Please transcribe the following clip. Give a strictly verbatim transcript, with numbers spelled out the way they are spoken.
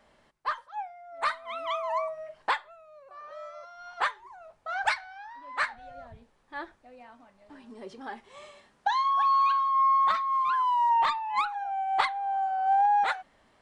Hả? Dao hòn vậy. Ôi người chứ mà.